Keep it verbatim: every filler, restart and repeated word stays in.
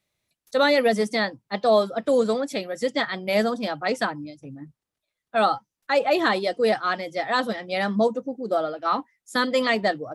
ကျွန်မရဲ့ resistance အတော်အတူဆုံးအချိန် resistance အနည်းဆုံးအချိန်က bite စာနေတဲ့အချိန်ပဲအဲ့တော့အဲ့အဲ့ဟာကြီးကကိုယ့်ရဲ့အားနဲ့ကြအဲ့ဒါဆိုရင်အများအား mode တစ်ခုခုသွားတော့၎င်း something like that ကို